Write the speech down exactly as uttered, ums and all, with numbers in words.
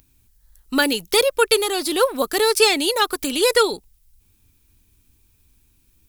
మనిద్దరి పుట్టినరోజులు ఒకరోజే అని నాకు తెలియదు!